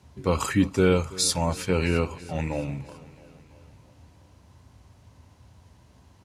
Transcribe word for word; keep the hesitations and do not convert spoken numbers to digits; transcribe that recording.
Par huit heures sont inférieures en nombre.